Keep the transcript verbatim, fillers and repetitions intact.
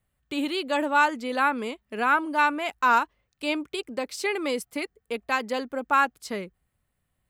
टिहरी गढ़वाल जिलामे राम गाममे आ केम्प्टीक दक्षिणमे स्थित एकटा जलप्रपात छै।